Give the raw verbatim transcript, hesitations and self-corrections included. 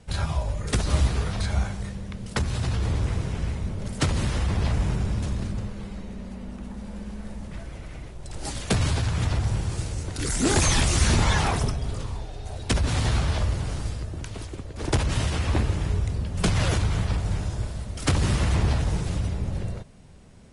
Tower is under attack.